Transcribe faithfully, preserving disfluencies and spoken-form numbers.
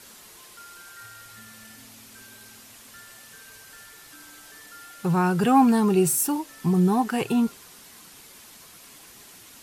В огромном лесу много интересного.